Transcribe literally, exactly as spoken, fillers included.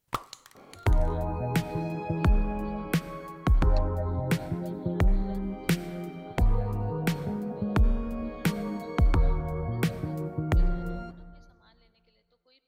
सामान लेने के लिए तो कोई